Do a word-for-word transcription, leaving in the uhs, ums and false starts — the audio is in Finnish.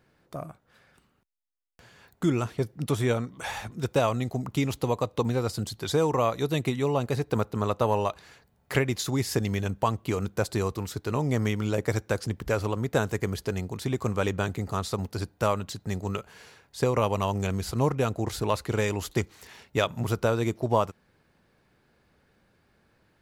Kyllä, ja tosiaan tämä on niin kuin kiinnostava katsoa, mitä tässä nyt sitten seuraa. Jotenkin jollain käsittämättömällä tavalla Credit Suisse-niminen pankki on nyt tästä joutunut sitten ongelmiin, millä ei käsittääkseni pitäisi olla mitään tekemistä niin kuin Silicon Valley Bankin kanssa, mutta sitten tämä on nyt sitten niin kuin seuraavana ongelmissa. Nordean kurssi laski reilusti, ja minusta tämä jotenkin kuvaa